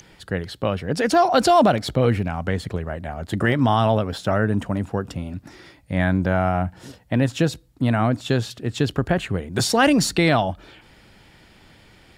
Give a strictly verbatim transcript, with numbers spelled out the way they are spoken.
It's great exposure. It's it's all it's all about exposure now, basically right now. It's a great model that was started in twenty fourteen, and uh, and it's just you know it's just it's just perpetuating the sliding scale.